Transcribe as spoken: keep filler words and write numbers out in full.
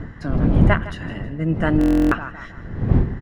sono la mia età, cioè vent'anni fa.